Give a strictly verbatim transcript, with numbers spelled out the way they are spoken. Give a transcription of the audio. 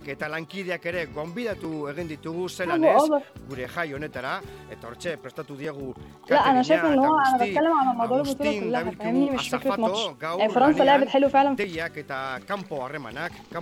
eta lankideak ere gonbidatu egin ditugu zelanez, gure jai honetara, eta hortxe prestatu diegu Katerina eta Agustin dabilkigu azafato, gaur lanean, deiak eta kanpo harremanak.